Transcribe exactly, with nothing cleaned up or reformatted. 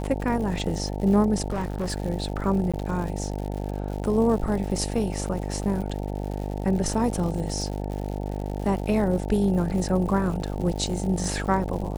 Thick eyelashes, enormous black whiskers, prominent eyes, the lower part of his face like a snout, and besides all this, that air of being on his own ground, which is indescribable.